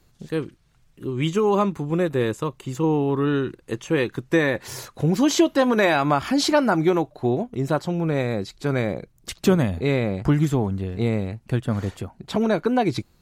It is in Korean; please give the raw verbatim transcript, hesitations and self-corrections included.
그러니까 위조한 부분에 대해서 기소를 애초에 그때 공소시효 때문에 아마 한 시간 남겨놓고 인사청문회 직전에 직전에 예 불기소 이제 예. 결정을 했죠. 청문회가 끝나기 직